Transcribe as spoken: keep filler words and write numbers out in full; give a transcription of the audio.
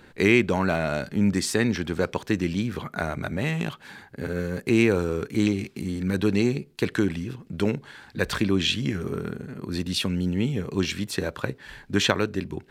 Et dans la, une des scènes, je devais apporter des livres à ma mère. Euh, et, euh, et, et il m'a donné quelques livres, dont la trilogie euh, aux éditions de Minuit, Auschwitz et après, de Charlotte Delbo.